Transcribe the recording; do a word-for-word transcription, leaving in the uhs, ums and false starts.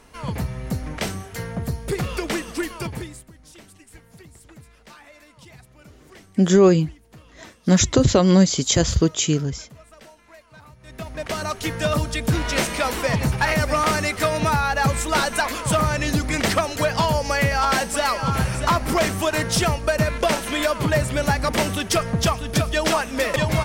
Джой, но что со мной сейчас случилось?